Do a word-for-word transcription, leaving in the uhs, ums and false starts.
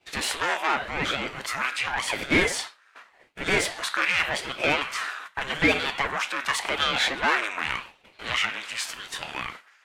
что слово движение началось вниз, резко скорее возникает ожидание того, что это скорее желаемое, нежели действительно.